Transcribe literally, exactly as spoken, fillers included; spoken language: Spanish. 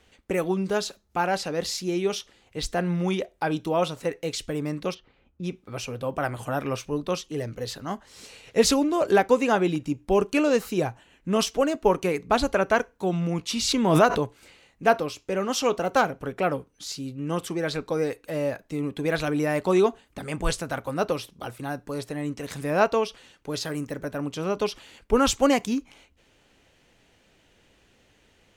preguntas para saber si ellos están muy habituados a hacer experimentos y pues, sobre todo para mejorar los productos y la empresa, ¿no? El segundo, la coding ability. ¿Por qué lo decía? Nos pone porque vas a tratar con muchísimo dato. Datos, pero no solo tratar, porque claro, si no tuvieras, el code, eh, tuvieras la habilidad de código, también puedes tratar con datos. Al final puedes tener inteligencia de datos, puedes saber interpretar muchos datos. Pues nos pone aquí